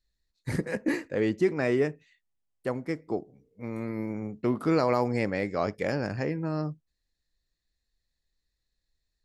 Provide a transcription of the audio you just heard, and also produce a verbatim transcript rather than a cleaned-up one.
Tại vì trước này á, trong cái cuộc ừm, tôi cứ lâu lâu nghe mẹ gọi kể là thấy nó